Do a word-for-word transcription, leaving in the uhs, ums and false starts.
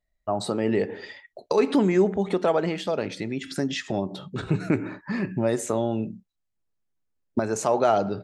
Não, sommelier. Oito mil porque eu trabalho em restaurante, tem vinte por cento de desconto. Mas são. Mas é salgado.